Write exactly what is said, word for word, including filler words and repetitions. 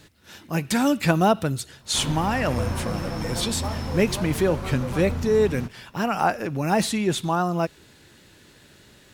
Like, don't come up and smile in front of me. It just makes me feel convicted. And I don't. I, when I see you smiling like